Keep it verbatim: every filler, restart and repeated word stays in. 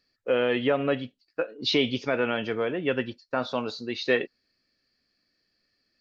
e, yanına git, şey gitmeden önce böyle ya da gittikten sonrasında işte